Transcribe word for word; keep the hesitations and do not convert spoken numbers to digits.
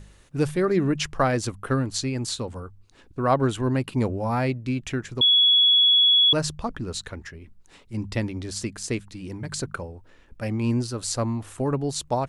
The fairly rich prize of currency and silver, the robbers were making a wide detour to the less populous country, intending to seek safety in Mexico by means of some fordable spot